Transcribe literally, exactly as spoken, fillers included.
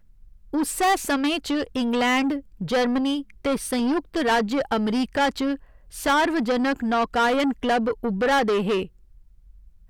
उस्सै समें च इंग्लैंड, जर्मनी ते संयुक्त राज्य अमरीका च सार्वजनक नौकायन क्लब उब्भरा दे हे।